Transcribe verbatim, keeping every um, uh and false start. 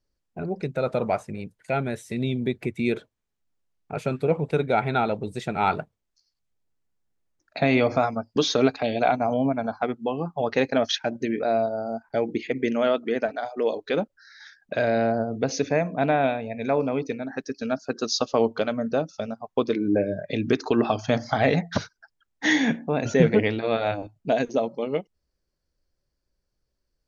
يعني ممكن ثلاث اربع سنين، خمس سنين بالكتير، عشان تروح وترجع هنا على بوزيشن اعلى. ايوه فاهمك. بص اقول لك حاجه، لا انا عموما انا حابب بره، هو كده كده ما فيش حد بيبقى او بيحب ان هو يقعد بعيد عن اهله او كده. آه بس فاهم انا يعني لو نويت ان انا حته ان انا في حته السفر والكلام من ده، فانا هاخد ال- البيت كله حرفيا معايا واسافر اللي هو لا عايز اقعد بره.